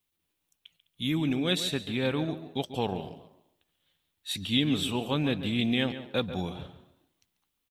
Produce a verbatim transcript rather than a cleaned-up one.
Yiwen wass ad d-yarew uqerru, seg yimeẓẓuɣen ad d-yini abbuh.